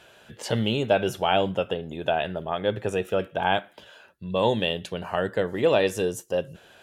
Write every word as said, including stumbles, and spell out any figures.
To me, that is wild that they knew that in the manga, because I feel like that moment when Haruka realizes that